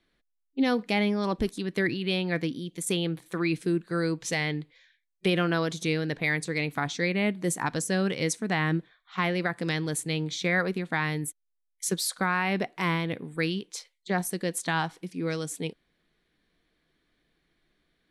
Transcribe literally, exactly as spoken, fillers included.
you know, getting a little picky with their eating, or they eat the same three food groups and they don't know what to do and the parents are getting frustrated, this episode is for them. Highly recommend listening. Share it with your friends. Subscribe and rate Just the Good Stuff if you are listening.